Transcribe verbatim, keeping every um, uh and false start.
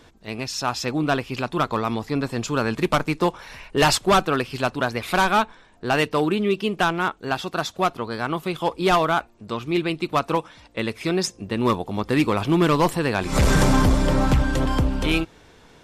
en esa segunda legislatura con la moción de censura del tripartito, las cuatro legislaturas de Fraga, la de Touriño y Quintana, las otras cuatro que ganó Feijóo y ahora, dos mil veinticuatro, elecciones de nuevo, como te digo, las número doce de Galicia. Y